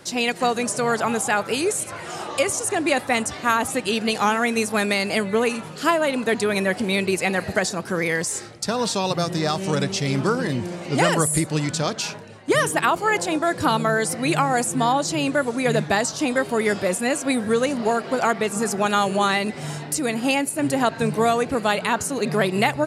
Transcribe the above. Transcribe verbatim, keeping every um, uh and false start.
chain of clothing stores on the Southeast. It's just going to be a fantastic evening honoring these women and really highlighting what they're doing in their communities and their professional careers. Tell us all about the Alpharetta Chamber and the yes. number of people you touch. Yes, the Alpharetta Chamber of Commerce. We are a small chamber, but we are the best chamber for your business. We really work with our businesses one-on-one to enhance them, to help them grow. We provide absolutely great network